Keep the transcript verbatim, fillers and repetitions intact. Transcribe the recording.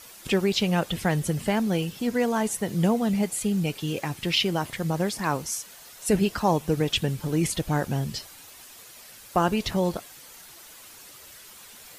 After reaching out to friends and family, he realized that no one had seen Nikki after she left her mother's house, so he called the Richmond Police Department. Bobby told